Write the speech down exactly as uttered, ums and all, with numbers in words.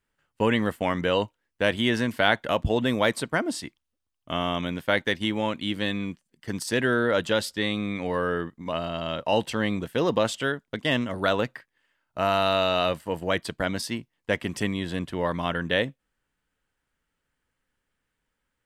voting reform bill that he is in fact upholding white supremacy. Um, and the fact that he won't even consider adjusting or uh, altering the filibuster, again, a relic uh, of, of white supremacy that continues into our modern day.